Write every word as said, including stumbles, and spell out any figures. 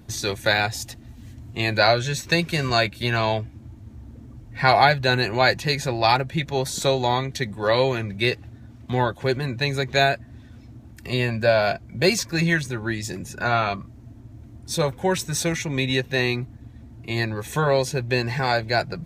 so fast. And I was just thinking, like, you know, how I've done it and why it takes a lot of people so long to grow and get more equipment and things like that. And uh, basically, here's the reasons. Um, so, of course, the social media thing and referrals have been how I've got the